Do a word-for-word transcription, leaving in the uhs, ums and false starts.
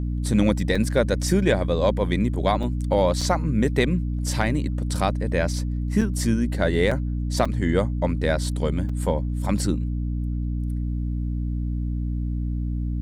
til nogle af de danskere, der tidligere har været op og vinde i programmet, og sammen med dem tegne et portræt af deres hidtidige karriere, samt høre om deres drømme for fremtiden.